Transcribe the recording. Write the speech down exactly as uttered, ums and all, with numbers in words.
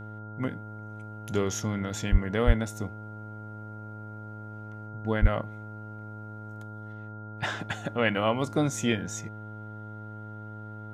dos uno, sí, muy de buenas tú. Bueno, bueno, vamos con ciencia.